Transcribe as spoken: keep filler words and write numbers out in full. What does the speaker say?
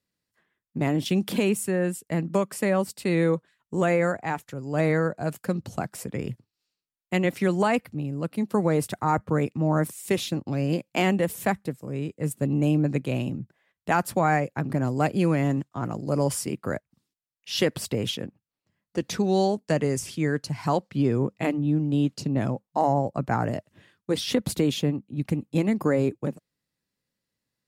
Managing cases and book sales too, layer after layer of complexity. And if you're like me, looking for ways to operate more efficiently and effectively is the name of the game. That's why I'm going to let you in on a little secret. ShipStation, the tool that is here to help you, and you need to know all about it. With ShipStation, you can integrate with